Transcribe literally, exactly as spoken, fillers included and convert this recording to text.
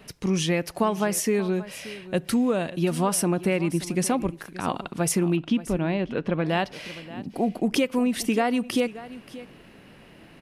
projeto. Qual vai ser a tua e a vossa matéria de investigação? Porque vai ser uma equipa, não é? A trabalhar. O, o que é que vão investigar e o que é que